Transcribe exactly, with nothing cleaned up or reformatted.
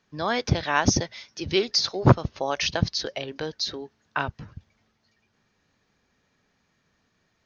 Neue Terrasse die Wilsdruffer Fortschrift zur Elbe zu ab.